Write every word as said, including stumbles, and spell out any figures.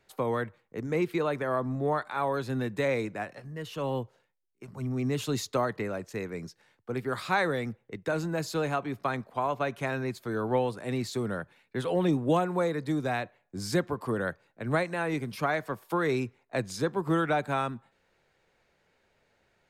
forward, it may feel like there are more hours in the day, that initial, when we initially start daylight savings. But if you're hiring, it doesn't necessarily help you find qualified candidates for your roles any sooner. There's only one way to do that, ZipRecruiter. And right now you can try it for free at ZipRecruiter dot com.